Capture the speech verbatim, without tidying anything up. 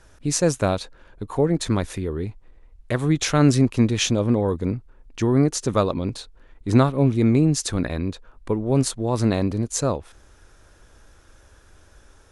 He says that, according to my theory, every transient condition of an organ, during its development, is not only a means to an end, but once was an end in itself.